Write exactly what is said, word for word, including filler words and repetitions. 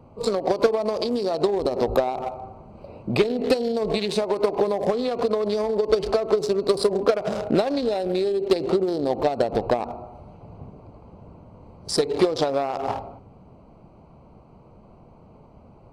一つの言葉の意味がどうだとか、原点のギリシャ語とこの翻訳の日本語と比較するとそこから何が見えてくるのかだとか、説教者が